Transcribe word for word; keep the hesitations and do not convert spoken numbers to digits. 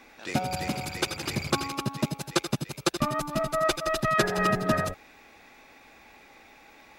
Ding, ding, ding, ding, ding, ding, ding, ding.